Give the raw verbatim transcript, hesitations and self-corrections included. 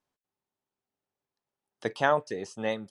The county is named